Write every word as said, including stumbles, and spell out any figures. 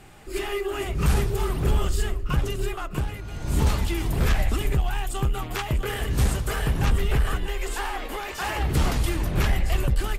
Game lit, I ain't wanna bullshit, I just need my payment. Fuck you, leave your ass on the pavement. It's a thing, I be in my niggas trying to break shit. Fuck you, in the click.